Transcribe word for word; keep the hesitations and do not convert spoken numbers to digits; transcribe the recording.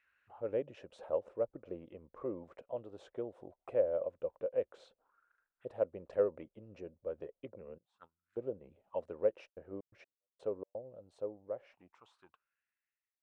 Her ladyship's health rapidly improved under the skilful care of Doctor X. It had been terribly injured by the ignorance and villainy of the wretch to whom she had so long and so rashly trusted.